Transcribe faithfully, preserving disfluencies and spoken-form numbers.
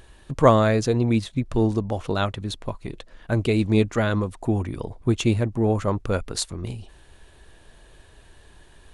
Surprised, and immediately pulled the bottle out of his pocket and gave me a dram of cordial which he had brought on purpose for me.